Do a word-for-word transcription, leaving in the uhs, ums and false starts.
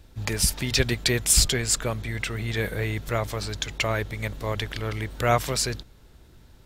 This Peter dictates to his computer. He, he prefers it to typing and particularly prefers it